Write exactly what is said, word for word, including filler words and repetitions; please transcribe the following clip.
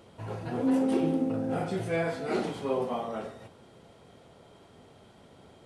Not too fast, not too slow, about right.